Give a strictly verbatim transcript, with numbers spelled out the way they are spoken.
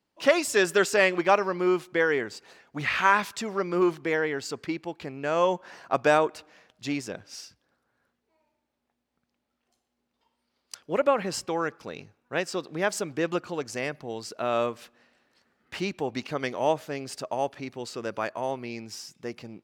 cases, they're saying we got to remove barriers. We have to remove barriers so people can know about Jesus. What about historically, right? So we have some biblical examples of people becoming all things to all people so that by all means they can